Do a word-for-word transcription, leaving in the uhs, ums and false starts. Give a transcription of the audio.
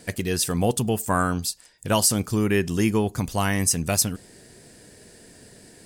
executives from multiple firms. It also included legal, compliance, investment